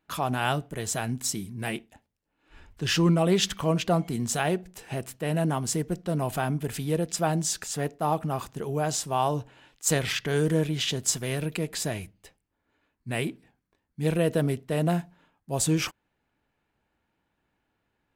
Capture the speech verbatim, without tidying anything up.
Kanälen präsent sein. Nein. Der Journalist Konstantin Seibt hat denen am siebten November vierundzwanzig, zwei Tage nach der U S-Wahl, zerstörerische Zwerge gesagt. Nein, wir reden mit denen, die sonst